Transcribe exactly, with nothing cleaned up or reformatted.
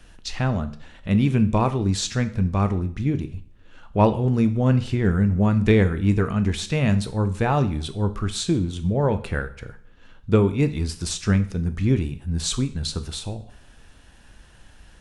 talent, and even bodily strength and bodily beauty, while only one here and one there either understands or values or pursues moral character, though it is the strength and the beauty and the sweetness of the soul.